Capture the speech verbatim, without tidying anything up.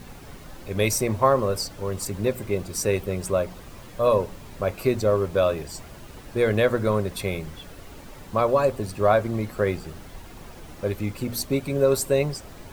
It may seem harmless or insignificant to say things like, "Oh, my kids are rebellious. They are never going to change. My wife is driving me crazy." But if you keep speaking those things,